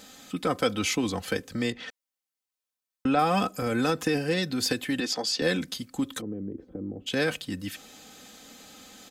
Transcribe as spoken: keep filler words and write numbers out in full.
tout un tas de choses en fait. Mais là, euh, l'intérêt de cette huile essentielle qui coûte quand même extrêmement cher, qui est difficile